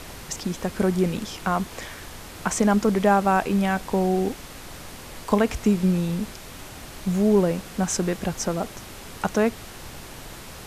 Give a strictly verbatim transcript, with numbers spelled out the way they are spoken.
tak rodinných. A asi nám to dodává i nějakou kolektivní vůli na sobě pracovat. A to je